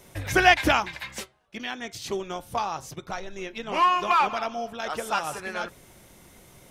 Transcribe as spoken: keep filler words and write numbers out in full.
Selector, give me a next tune now fast because you need, you know, don't, nobody move like your last.